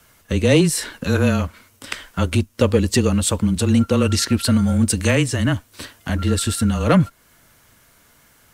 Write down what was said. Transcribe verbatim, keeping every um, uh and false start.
है गाइज गीत तपाईहरुले चेक गर्न सक्नुहुन्छ लिंक तल डिस्क्रिप्सनमा हुन्छ गाइज हैन आन्टीलाई सुस्ती नगरौँ